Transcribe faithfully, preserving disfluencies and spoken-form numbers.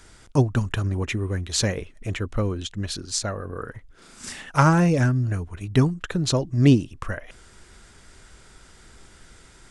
"Oh, don't tell me what you were going to say," interposed Missus Sowerberry. "I am nobody. Don't consult me, pray."